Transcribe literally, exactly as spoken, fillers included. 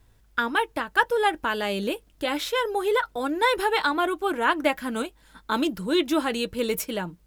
আমার টাকা তোলার পালা এলে ক্যাশিয়ার মহিলা অন্যায়ভাবে আমার ওপর রাগ দেখানোয় আমি ধৈর্য হারিয়ে ফেলেছিলাম।